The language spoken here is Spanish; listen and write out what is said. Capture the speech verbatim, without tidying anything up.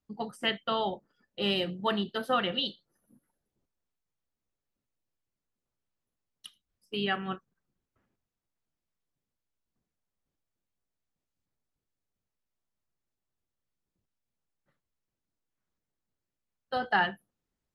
un concepto eh, bonito sobre mí. Sí, amor. Total.